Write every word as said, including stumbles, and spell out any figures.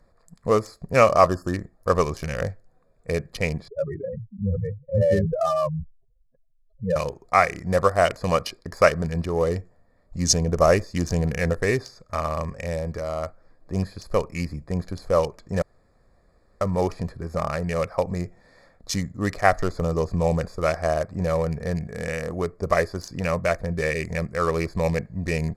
was, you know, obviously revolutionary. It changed everything. You know what I mean? And, um, you know, I never had so much excitement and joy using a device, using an interface, um, and uh, things just felt easy. Things just felt, you know, emotion to design. You know, it helped me to recapture some of those moments that I had, you know, and, and uh, with devices, you know, back in the day, you know, the earliest moment being